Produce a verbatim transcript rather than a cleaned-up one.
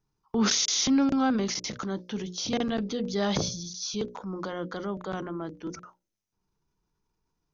Ubushinwa, Mexico na Turukiya nabyo byashyigikiye ku mugaragaro Bwana Maduro.